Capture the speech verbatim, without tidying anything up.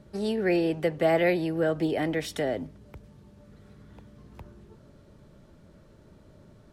you read, the better you will be understood.